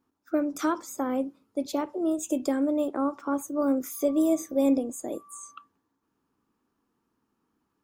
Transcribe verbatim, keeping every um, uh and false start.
From topside, the Japanese could dominate all possible amphibious landing sites.